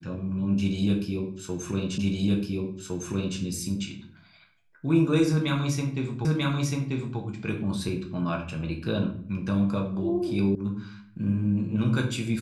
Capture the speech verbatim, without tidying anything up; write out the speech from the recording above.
Então não diria que eu sou fluente, diria que eu sou fluente nesse sentido. O inglês, a minha mãe sempre teve um pouco, a minha mãe sempre teve um pouco de preconceito com o norte-americano, então acabou que eu hum, nunca tive